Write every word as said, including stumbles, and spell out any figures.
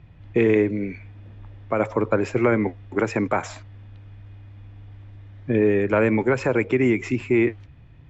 eh, para fortalecer la democracia en paz. Eh, la democracia requiere y exige